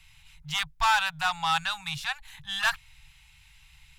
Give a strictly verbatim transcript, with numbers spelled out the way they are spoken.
जे भारत दा मानव मिशन लक्ष्य